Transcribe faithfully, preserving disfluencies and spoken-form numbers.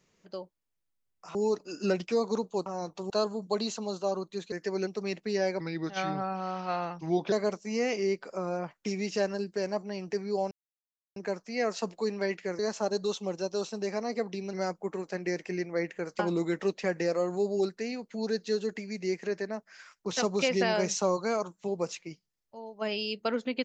तो वो लड़कियों का ग्रुप होता है, तो वो वो बड़ी समझदार होती है, उसके कहते बोले तो मेरे पे ही आएगा, मैं ही बची हाँ हूँ। हाँ हाँ तो वो क्या करती है, एक टीवी चैनल पे है ना अपना इंटरव्यू ऑन करती है और सबको इनवाइट करती है, सारे दोस्त मर जाते हैं। उसने देखा ना कि अब डीमन में आपको ट्रूथ एंड डेयर के लिए इनवाइट करती है, हाँ। बोलोगे ट्रूथ या डेयर, और वो बोलते ही वो पूरे जो जो टीवी देख रहे थे ना, वो सब उस सबके गेम का साथ। हिस्सा हो गए और वो बच गई। ओ भाई, पर उसने